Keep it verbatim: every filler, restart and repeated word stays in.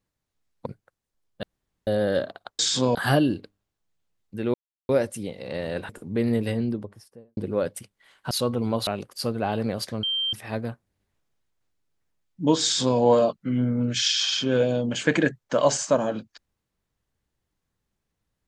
آه، بص، هل دلوقتي آه، بين الهند وباكستان دلوقتي، هل اقتصاد مصر على الاقتصاد العالمي اصلا في حاجة؟ بص هو مش مش فكرة تأثر على